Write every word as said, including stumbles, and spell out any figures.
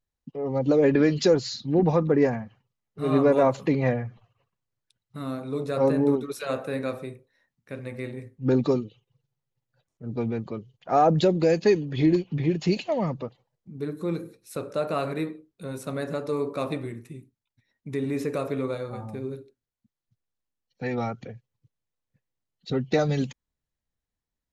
मतलब एडवेंचर्स वो बहुत बढ़िया है। हाँ रिवर बहुत। राफ्टिंग है। हाँ लोग और जाते हैं, वो दूर दूर से आते हैं काफी करने के लिए। बिल्कुल बिल्कुल बिल्कुल। आप जब गए थे भीड़ भीड़ थी क्या वहां पर? बिल्कुल। सप्ताह का आखिरी अ, समय था तो काफी भीड़ थी। दिल्ली से काफी लोग आए हुए थे हाँ उधर। सही बात है। छुट्टियां मिलती